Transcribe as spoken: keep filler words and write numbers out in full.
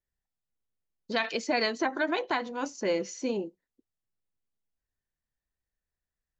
Já que querendo se aproveitar de você, sim.